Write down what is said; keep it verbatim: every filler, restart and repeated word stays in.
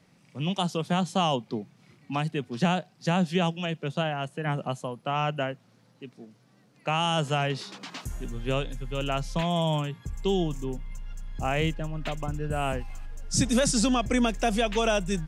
Eu nunca sofri assalto, mas tipo, já, já vi algumas pessoas a serem assaltadas, tipo, casas, tipo, violações, tudo. Aí tem muita bandidagem. Se tivesses uma prima que está agora de